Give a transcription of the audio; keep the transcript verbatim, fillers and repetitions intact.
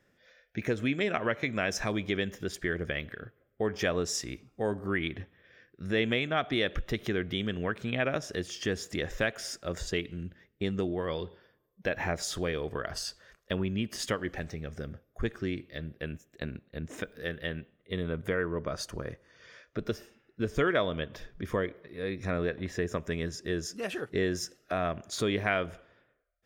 because we may not recognize how we give in to the spirit of anger or jealousy or greed. They may not be a particular demon working at us. It's just the effects of Satan in the world that have sway over us. And we need to start repenting of them quickly and and and and and, and, and in a very robust way. But the the third element, before I, I kind of let you say something, is is yeah, sure. is um, so you have